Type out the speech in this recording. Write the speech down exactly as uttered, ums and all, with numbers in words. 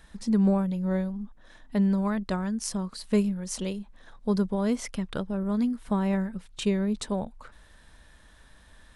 to the morning room, and Nora darned socks vigorously, while the boys kept up a running fire of cheery talk.